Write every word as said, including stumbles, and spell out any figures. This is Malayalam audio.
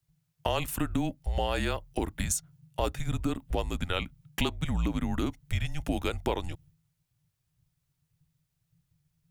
ആൽഫ്രഡോ മായ ഓർട്ടിസ് അധികൃതർ വന്നതിനാൽ ക്ലബ്ബിലുള്ളവരോട് പിരിഞ്ഞു പോകാൻ പറഞ്ഞു.